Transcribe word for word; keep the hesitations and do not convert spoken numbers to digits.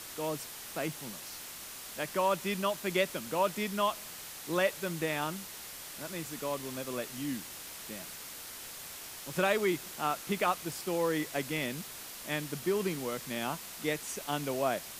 God's faithfulness. That God did not forget them. God did not let them down. And that means that God will never let you down. Well, today we uh, pick up the story again, and the building work now gets underway.